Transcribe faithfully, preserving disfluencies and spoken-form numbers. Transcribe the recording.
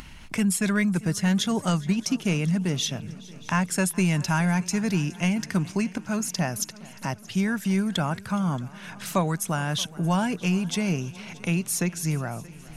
Considering the potential of B T K inhibition, access the entire activity and complete the post-test at peerview.com forward slash YAJ860.